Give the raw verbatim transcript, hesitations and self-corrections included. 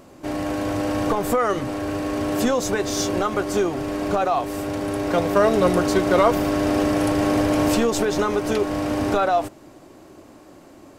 Confirm. Fuel switch number two cut off. Confirm. Number two cut off. Fuel switch number two cut off.